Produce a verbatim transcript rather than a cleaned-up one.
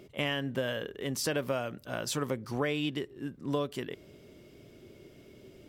and the instead of a, a sort of a grayed look, it